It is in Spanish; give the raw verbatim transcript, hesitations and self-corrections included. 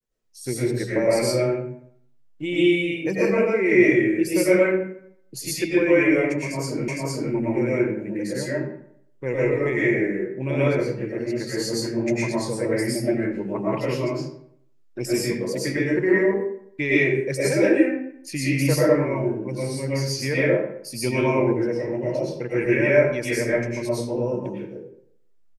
cosas que pasan. Y es verdad que Instagram sí te puede ayudar mucho más, mucho más en el momento de la comunicación, pero creo que una de las aplicaciones que se hace mucho más usada en este momento por más personas es TikTok. Así que yo creo que estaría bien si Instagram no, no, no existiera, si yo no lo volviera a usar más, preferiría y estaría mucho más cómodo con Twitter.